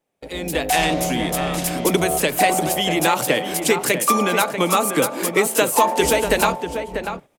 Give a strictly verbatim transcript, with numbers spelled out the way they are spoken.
In der Entry und du bist zerfetzt wie die Nacht, ey. Shit, trägst du ne Nackt mit Maske? Ist das optisch echt der Nacht?